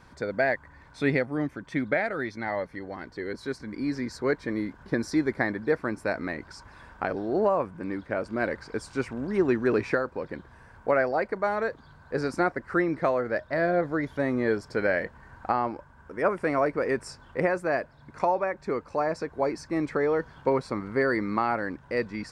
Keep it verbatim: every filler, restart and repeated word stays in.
to the back. So you have room for two batteries now if you want to. It's just an easy switch, and you can see the kind of difference that makes. I love the new cosmetics. It's just really, really sharp looking. What I like about it is it's not the cream color that everything is today. Um, the other thing I like about it, it's, it has that callback to a classic white skin trailer, but with some very modern, edgy